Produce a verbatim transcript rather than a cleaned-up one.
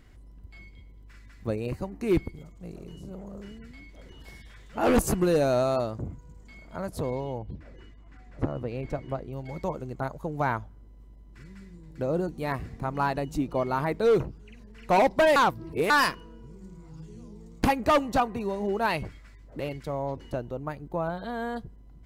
Vậy nghe không kịp. Alexander Alexo. Sao vậy nghe chậm vậy, nhưng mà mỗi tội là người ta cũng không vào. Đỡ được nha. Timeline đang chỉ còn là hai mươi tư. Có P yeah. Thành công trong tình huống hú này. Đen cho Trần Tuấn Mạnh quá.